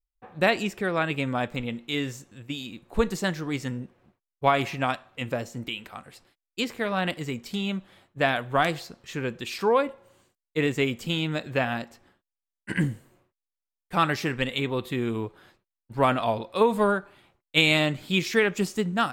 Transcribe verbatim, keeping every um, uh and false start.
that East Carolina game, in my opinion, is the quintessential reason why you should not invest in Dean Connors. East Carolina is a team that Rice should have destroyed. It is a team that Connors should have been able to run all over, and he straight up just did not.